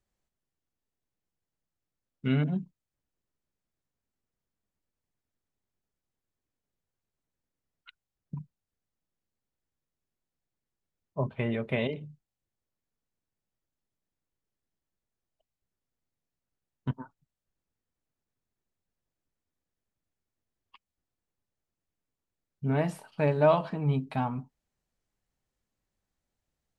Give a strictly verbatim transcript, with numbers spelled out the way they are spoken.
Mm, ok, ok. Ujú. No es reloj ni cam.